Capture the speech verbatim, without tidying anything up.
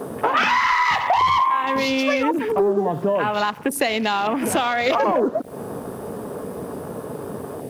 I mean, oh my God. I will have to say no. Sorry. Oh.